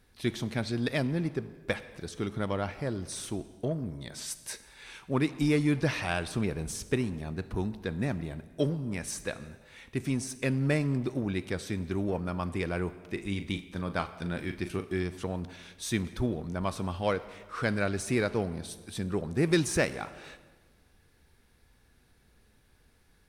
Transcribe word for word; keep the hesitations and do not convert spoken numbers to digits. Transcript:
uttryck som kanske ännu lite bättre skulle kunna vara hälsoångest. Och det är ju det här som är den springande punkten, nämligen ångesten. Det finns en mängd olika syndrom när man delar upp det i ditten och datten utifrån utifrån symptom. När man som har ett generaliserat ångestsyndrom. Det vill säga